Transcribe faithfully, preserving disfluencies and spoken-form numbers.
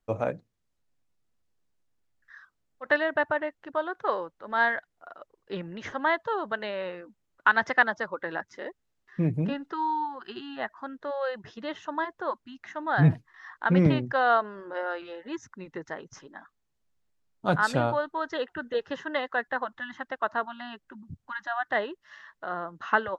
হয়। হোটেলের ব্যাপারে কি বলো তো, তোমার আহ, এমনি সময় তো মানে আনাচে কানাচে হোটেল আছে, হুম হুম কিন্তু এই এখন তো এই ভিড়ের সময়, তো পিক সময়, হুম আমি হুম, ঠিক রিস্ক নিতে চাইছি না। আমি আচ্ছা। বলবো যে একটু দেখে শুনে কয়েকটা হোটেলের সাথে কথা বলে একটু বুক করে যাওয়াটাই আহ, ভালো